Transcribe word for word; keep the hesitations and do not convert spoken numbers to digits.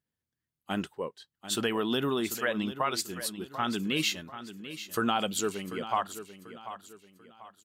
Unquote. So they were literally so threatening were literally Protestants threatening with condemnation, condemnation for not observing for the Apocrypha.